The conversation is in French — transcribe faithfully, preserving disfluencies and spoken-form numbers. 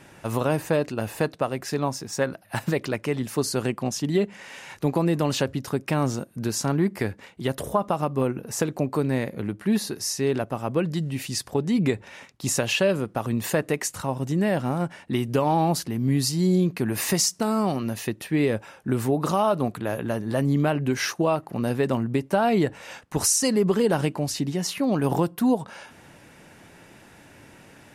La vraie fête, la fête par excellence, c'est celle avec laquelle il faut se réconcilier. Donc on est dans le chapitre quinze de Saint Luc. Il y a trois paraboles. Celle qu'on connaît le plus, c'est la parabole dite du fils prodigue, qui s'achève par une fête extraordinaire. Hein. Les danses, les musiques, le festin. On a fait tuer le veau gras, donc la, la, l'animal de choix qu'on avait dans le bétail, pour célébrer la réconciliation, le retour